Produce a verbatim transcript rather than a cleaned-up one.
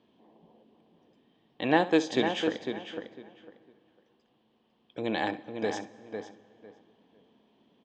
And add this to the tree. I'm going to add this.